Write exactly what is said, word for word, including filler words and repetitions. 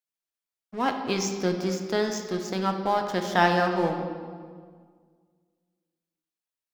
What is the distance to Singapore Cheshire Home?